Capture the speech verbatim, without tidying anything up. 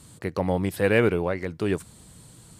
que como mi cerebro, igual que el tuyo,